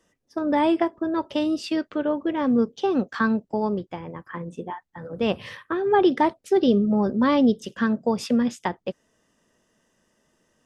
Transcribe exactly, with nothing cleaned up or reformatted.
その大学の研修プログラム兼観光みたいな感じだったので、あんまりがっつりもう毎日観光しましたって